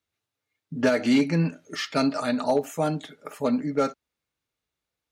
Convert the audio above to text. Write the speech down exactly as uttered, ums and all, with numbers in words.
Dagegen stand ein Aufwand von über